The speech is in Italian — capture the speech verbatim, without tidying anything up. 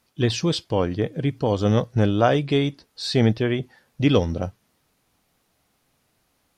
Le sue spoglie riposano nell'Highgate Cemetery di Londra.